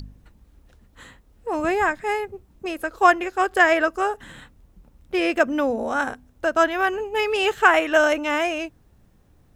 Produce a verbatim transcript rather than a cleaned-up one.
หนูก็อยากให้มีสักคนที่เข้าใจแล้วก็ดีกับหนูอะแต่ตอนนี้มันไม่มีใครเลยไง